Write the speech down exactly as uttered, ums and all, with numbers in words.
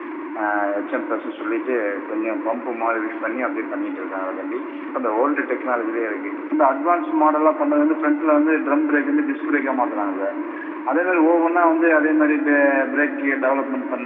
HM plus சொல்லிட்டு கொஞ்சம் pump modification பண்ணி அப்படியே பண்ணிட்டு இருக்காங்க தம்பி. அந்த ஓல்டு டெக்னாலஜிலே இருக்குது. இந்த அட்வான்ஸ் மாடலாக பண்ணது வந்து ஃப்ரண்ட்டில் வந்து ட்ரம் பிரேக் வந்து டிஸ்க் பிரேக்காக மாற்றுறாங்க சார். அதே மாதிரி ஒவ்வொன்றா வந்து அதே மாதிரி பிரேக் டெவலப்மெண்ட் பண்ணி